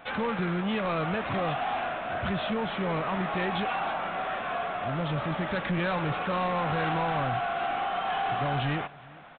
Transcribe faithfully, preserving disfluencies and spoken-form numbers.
Cole de venir mettre pression sur Armitage. L'image assez spectaculaire mais sans réellement danger.